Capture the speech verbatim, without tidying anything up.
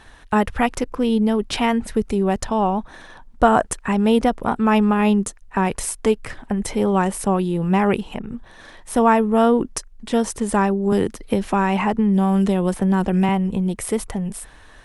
I'd practically no chance with you at all, but I made up my mind I'd stick until I saw you marry him. So I wrote just as I would if I hadn't known there was another man in existence.